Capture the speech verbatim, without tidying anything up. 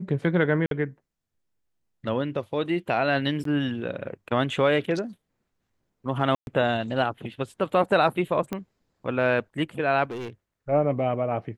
ممكن فكرة جميلة جدا. لو انت فاضي تعالى ننزل آه، كمان شوية كده. نروح انا وانت نلعب فيفا. بس انت بتعرف تلعب فيفا اصلا ولا بليك في الالعاب ايه؟ لا، انا بقى بلعب فيفا.